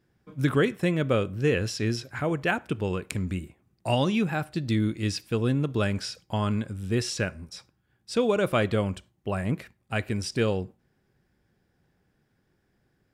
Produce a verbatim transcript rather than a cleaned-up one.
The great thing about this is how adaptable it can be. All you have to do is fill in the blanks on this sentence. So what if I don't blank? I can still